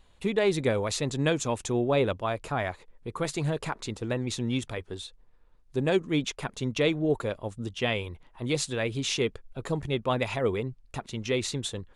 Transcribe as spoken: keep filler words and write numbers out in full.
Two days ago I sent a note off to a whaler by a kayak, requesting her captain to lend me some newspapers. The note reached Captain J. Walker of the Jane, and yesterday his ship, accompanied by the heroine, Captain J. Simpson,